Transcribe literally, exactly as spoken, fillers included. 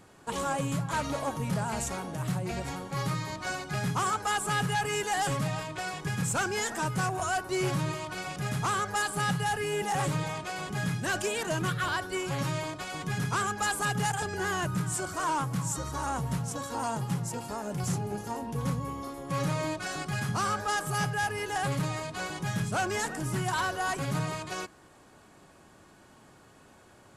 هاي أنا أخيلا صالح حيلها أمباسادري له سميك تودي أمباسادري له نغيرنا عادي أمباسادر أمنات سخا سخا سخا سخا سخا أمباسادري له سميك زيادة